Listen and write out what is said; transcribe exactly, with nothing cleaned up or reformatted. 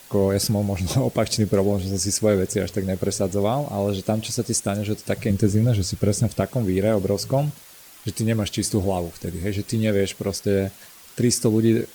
Ako ja som mal možno opačný problém, že som si svoje veci až tak nepresadzoval, ale že tam, čo sa ti stane, že to je také intenzívne, že si presne v takom víre obrovskom, že ty nemáš čistú hlavu vtedy, hej, že ty nevieš proste tristo ľudí